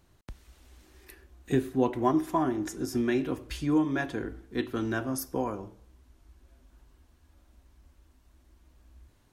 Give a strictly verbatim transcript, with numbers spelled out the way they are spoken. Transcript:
If what one finds is made of pure matter, it will never spoil.